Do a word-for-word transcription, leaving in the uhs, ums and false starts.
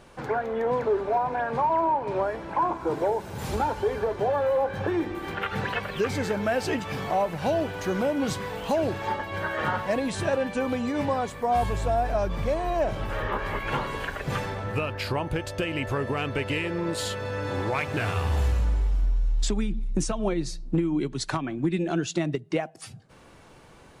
Bring you the one and only possible message of world peace. This is a message of hope, tremendous hope. And he said unto me, you must prophesy again. The Trumpet Daily program begins right now. So we, in some ways, knew it was coming. We didn't understand the depth